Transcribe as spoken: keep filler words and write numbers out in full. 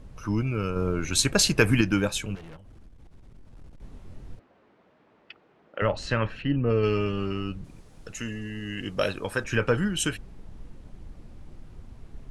Clown, euh, je sais pas si t'as vu les deux versions d'ailleurs. Alors c'est un film, euh, tu, bah, en fait tu l'as pas vu ce film?